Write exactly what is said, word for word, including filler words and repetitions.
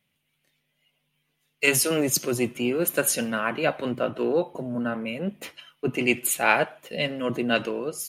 És un dispositiu estacionari apuntador comunament utilitzat en ordinadors